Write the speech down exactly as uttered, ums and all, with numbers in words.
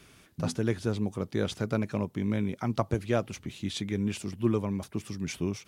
τα στελέχη της Δημοκρατίας θα ήταν ικανοποιημένοι αν τα παιδιά τους, π.χ. οι συγγενείς τους, δούλευαν με αυτούς τους μισθούς.